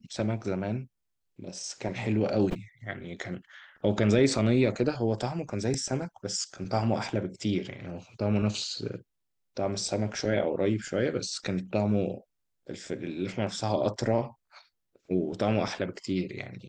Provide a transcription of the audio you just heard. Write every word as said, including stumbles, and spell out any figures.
سمك زمان، بس كان حلو قوي. يعني كان، هو كان زي صينية كده، هو طعمه كان زي السمك بس كان طعمه أحلى بكتير. يعني هو كان طعمه نفس طعم السمك شوية أو قريب شوية، بس كان طعمه الف... اللحمة نفسها أطرى وطعمه أحلى بكتير يعني.